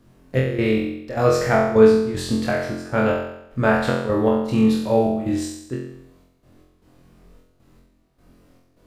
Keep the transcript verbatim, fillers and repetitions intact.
a Dallas Cowboys and Houston Texans kind of matchup where one team's always the